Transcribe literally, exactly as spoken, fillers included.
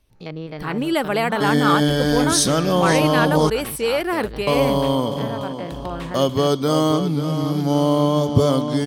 தண்ணியில விளையாடலான்னு ஆத்துக்கு போனா மழையினால ஒரே சேரா இருக்கே.